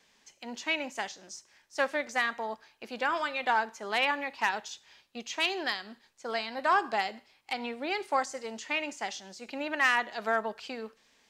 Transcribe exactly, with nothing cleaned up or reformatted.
in training sessions. So for example, if you don't want your dog to lay on your couch, you train them to lay in a dog bed and you reinforce it in training sessions. You can even add a verbal cue